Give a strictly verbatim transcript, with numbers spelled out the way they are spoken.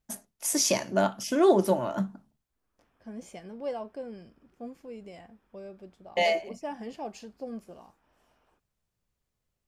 是咸的，是肉粽了。可能咸的味道更丰富一点，我也不知道。我我对，现在很少吃粽子了。